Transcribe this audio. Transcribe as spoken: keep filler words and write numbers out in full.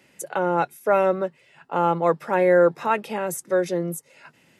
uh, from um, or prior podcast versions,